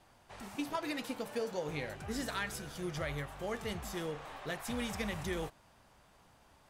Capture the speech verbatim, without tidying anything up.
He's probably going to kick a field goal here. This is honestly huge right here. Fourth and two. Let's see what he's going to do.